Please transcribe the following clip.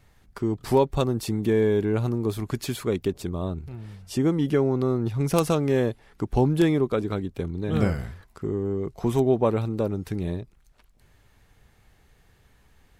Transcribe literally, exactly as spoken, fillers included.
그 부합하는 징계를 하는 것으로 그칠 수가 있겠지만 음. 지금 이 경우는 형사상의 그 범죄 행위로까지 가기 때문에 네. 그 고소고발을 한다는 등의